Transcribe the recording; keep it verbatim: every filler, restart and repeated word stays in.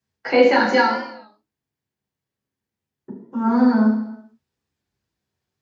可以想象。嗯。